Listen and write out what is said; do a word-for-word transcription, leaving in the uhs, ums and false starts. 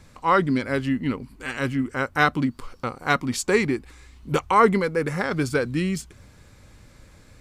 argument, as you you know, as you aptly uh, aptly stated, the argument they have is that these